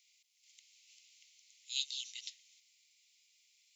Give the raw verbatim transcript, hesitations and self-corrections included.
Египет.